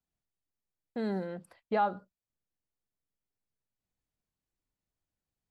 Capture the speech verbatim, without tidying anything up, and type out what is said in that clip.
Hmm. Ya